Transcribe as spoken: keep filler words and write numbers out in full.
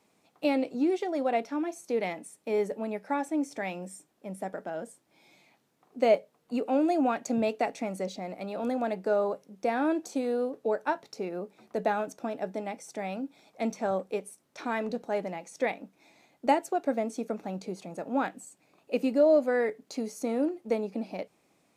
And usually what I tell my students is when you're crossing strings in separate bows, that you only want to make that transition and you only want to go down to or up to the balance point of the next string until it's time to play the next string. That's what prevents you from playing two strings at once. If you go over too soon, then you can hit